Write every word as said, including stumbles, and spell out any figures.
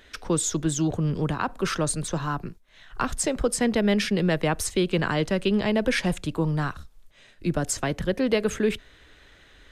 Kurs zu besuchen oder abgeschlossen zu haben. achtzehn Prozent der Menschen im erwerbsfähigen Alter gingen einer Beschäftigung nach. Über zwei Drittel der Geflüchteten